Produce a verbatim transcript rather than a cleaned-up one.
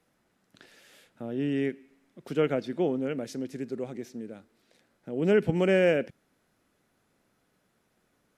이 구절 가지고 오늘 말씀을 드리도록 하겠습니다. 오늘 본문의